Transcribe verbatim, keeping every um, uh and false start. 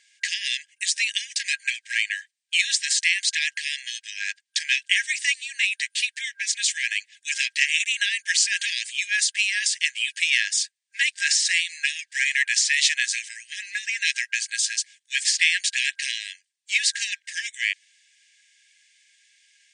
com is the ultimate no-brainer. Use the Stamps dot com mobile app to know everything you need to keep your business running with up to eighty-nine percent off U S P S and U P S. Make the same no-brainer decision as over one million other businesses with Stamps dot com. Use code PROGRAM.